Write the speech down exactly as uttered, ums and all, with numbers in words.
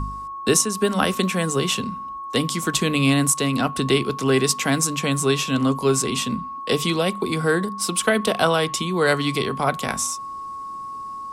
This has been Life in Translation. Thank you for tuning in and staying up to date with the latest trends in translation and localization. If you like what you heard, subscribe to L I T wherever you get your podcasts.